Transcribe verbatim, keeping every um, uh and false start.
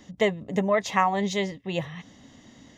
the the more challenges we